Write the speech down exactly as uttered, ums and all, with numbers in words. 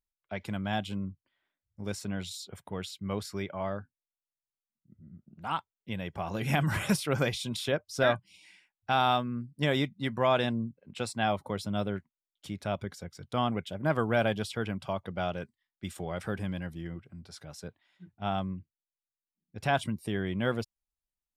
I can imagine listeners, of course, mostly are not in a polyamorous relationship. So, um, you know, you you brought in just now, of course, another key topic, Sex at Dawn, which I've never read. I just heard him talk about it before. I've heard him interviewed and discuss it. Um, attachment theory, nervous